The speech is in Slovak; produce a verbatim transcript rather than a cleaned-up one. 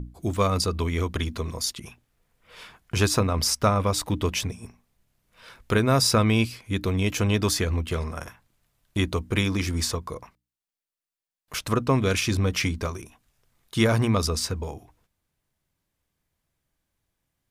uvádza do jeho prítomnosti. Že sa nám stáva skutočným. Pre nás samých je to niečo nedosiahnuteľné. Je to príliš vysoko. V štvrtom verši sme čítali: Tiahni ma za sebou.